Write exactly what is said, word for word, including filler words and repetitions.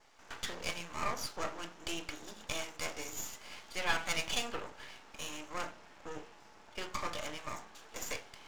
two animals, what would they be? And that is giraffe and a kangaroo. And what would you call the animal? That's it.